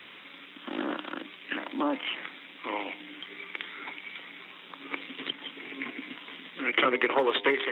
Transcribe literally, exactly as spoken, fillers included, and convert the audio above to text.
Uh, not much. Oh. I'm trying to get hold of Stacy.